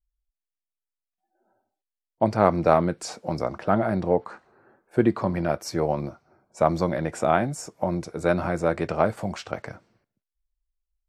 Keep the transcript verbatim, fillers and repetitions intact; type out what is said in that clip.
und haben damit unseren Klangeindruck für die Kombination Samsung N X eins und Sennheiser G drei Funkstrecke.